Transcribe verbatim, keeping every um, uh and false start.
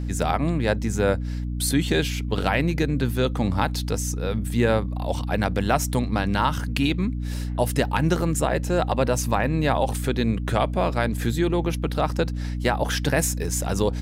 die sagen, ja, diese psychisch reinigende Wirkung hat, dass äh, wir auch einer Belastung mal nachgeben. Auf der anderen Seite aber das Weinen ja auch für den Körper, rein physiologisch betrachtet, ja auch Stress ist. Also